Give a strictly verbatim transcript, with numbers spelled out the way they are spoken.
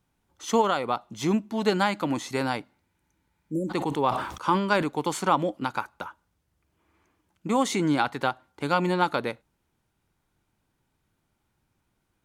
将来は順風でないかもしれないなんてことは考えることすらもなかった。両親に宛てた手紙の中で、